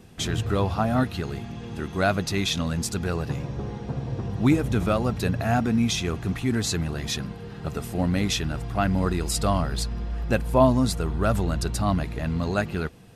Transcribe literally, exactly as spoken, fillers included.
structures grow hierarchically through gravitational instability. We have developed an ab initio computer simulation of the formation of primordial stars that follows the relevant atomic and molecular